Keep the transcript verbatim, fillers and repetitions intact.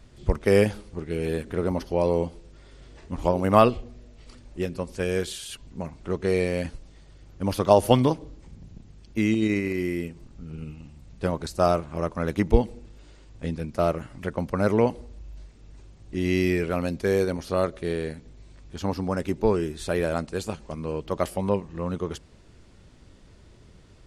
¿Por qué? Porque creo que hemos jugado, hemos jugado muy mal y entonces, bueno, creo que hemos tocado fondo y tengo que estar ahora con el equipo e intentar recomponerlo y realmente demostrar que, que somos un buen equipo y salir adelante de esta. Cuando tocas fondo, lo único que